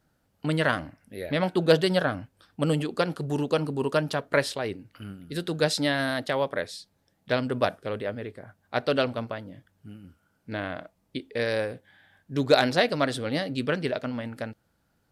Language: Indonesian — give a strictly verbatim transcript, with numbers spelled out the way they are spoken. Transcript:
menyerang. Yeah. Memang tugas dia nyerang, menunjukkan keburukan-keburukan capres lain. Hmm. Itu tugasnya cawapres dalam debat kalau di Amerika atau dalam kampanye. Hmm. Nah, i, eh, dugaan saya kemarin sebenarnya Gibran tidak akan mainkan